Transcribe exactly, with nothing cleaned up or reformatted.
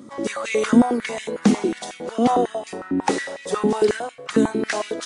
你会永远陪着我，做我的更多